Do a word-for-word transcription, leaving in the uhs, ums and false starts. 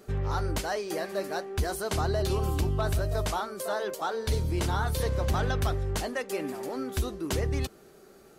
අන්දයි ඇඳගත් යස බලලුන් උපසක පන්සල් පල්ලි විනාශක බලපන් ඇඳගෙන උන් සුදු වෙදිල